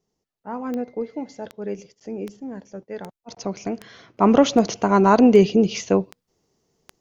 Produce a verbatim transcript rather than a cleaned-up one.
Баавгаанууд гүйлхэн усаар хүрээлэгдсэн элсэн арлуу дээр одоор цуглан бамруулшнууттайгаа наран дээх нь ихсэв.